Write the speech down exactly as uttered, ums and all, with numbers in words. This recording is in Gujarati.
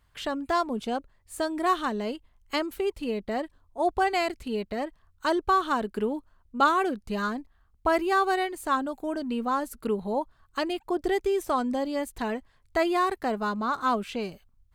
ક્ષમતા મુજબ સંગ્રહાલય, એમ્ફીથિયેટર, ઓપન એર થિયેટર, અલ્પાહારગૃહ, બાળઉદ્યાન, પર્યાવરણ સાનુકૂળ નિવાસગૃહો અને કુદરતી સૌંદર્ય સ્થળ તૈયાર કરવામાં આવશે.